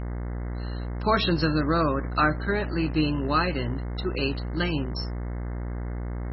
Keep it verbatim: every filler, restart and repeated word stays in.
Portions of the road are currently being widened to eight lanes.